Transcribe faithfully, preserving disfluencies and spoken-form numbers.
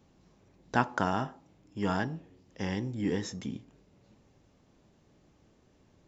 Taka Yuan and U S D